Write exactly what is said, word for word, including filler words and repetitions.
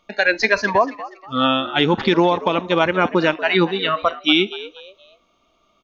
Currency का symbol. I hope कि रो और कॉलम के बारे में आपको जानकारी होगी। यहाँ पर ए